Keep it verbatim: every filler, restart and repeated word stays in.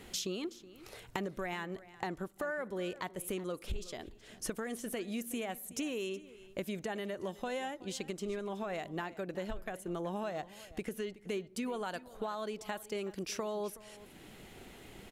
Sheen and the brand, and preferably at the same location. So for instance, at U C S D, if you've done it at La Jolla, you should continue in La Jolla, not go to the Hillcrest in the La Jolla, because they, they do a lot of quality testing, controls.